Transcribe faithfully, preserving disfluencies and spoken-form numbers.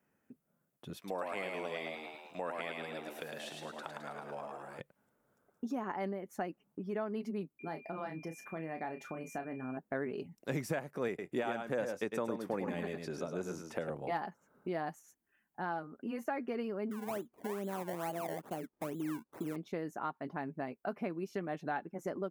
Just more, more handling, handling, more handling of the fish, and more time out of the water, right? Yeah, and it's like, you don't need to be like, oh, I'm disappointed I got a twenty-seven, not a thirty. Exactly. Yeah, yeah I'm, I'm pissed. pissed. It's, it's only twenty-nine inches. This is terrible. Yes, yes. Um, you start getting, when you like pulling out of the water, it's like thirty-two inches, oftentimes like, okay, we should measure that because it looks